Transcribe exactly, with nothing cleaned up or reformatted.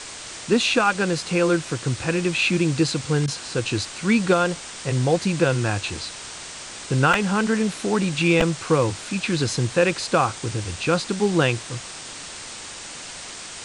This shotgun is tailored for competitive shooting disciplines such as three-gun and multi-gun matches. The nine forty G M Pro features a synthetic stock with an adjustable length of